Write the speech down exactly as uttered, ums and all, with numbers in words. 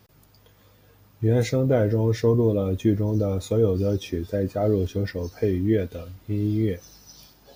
原声带中收录了剧中的所有歌曲再加入选手配乐的音乐。